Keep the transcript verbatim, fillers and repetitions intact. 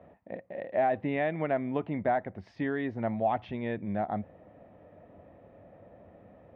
at the end, when I'm looking back at the series and I'm watching it and I'm